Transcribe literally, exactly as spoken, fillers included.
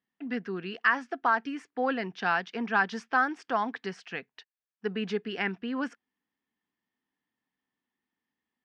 Bhiduri as the party's poll in charge in Rajasthan's Tonk district. The B J P M P was